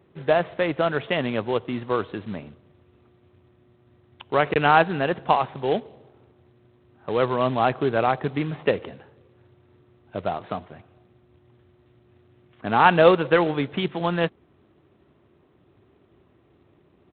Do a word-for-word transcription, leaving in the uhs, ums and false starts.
best faith understanding of what these verses mean. Recognizing that it's possible, however unlikely, that I could be mistaken about something. And I know that there will be people in this